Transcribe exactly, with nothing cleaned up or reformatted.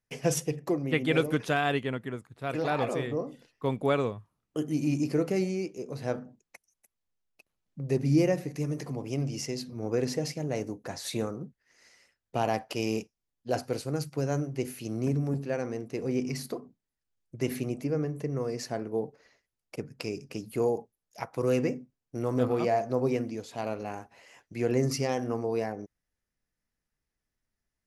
qué hacer con mi Que quiero dinero. escuchar y que no quiero escuchar, claro, Claro, sí, ¿no? concuerdo. Y, y- y creo que ahí, eh, o sea, debiera efectivamente, como bien dices, moverse hacia la educación para que las personas puedan definir muy claramente, oye, esto definitivamente no es algo que, que, que yo apruebe, no me voy Ajá. a, no voy a endiosar a la violencia, no me voy a